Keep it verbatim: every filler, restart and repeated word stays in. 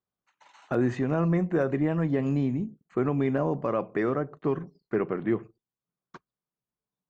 Adicionalmente, Adriano Giannini fue nominado para Peor Actor, pero perdió.